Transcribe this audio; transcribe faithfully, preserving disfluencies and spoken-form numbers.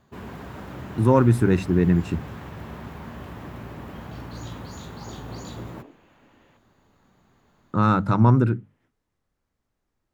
Zor bir süreçti benim için. Aa, tamamdır.